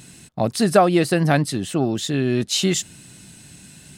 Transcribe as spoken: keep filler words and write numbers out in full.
哦，制造业生产指数是七十。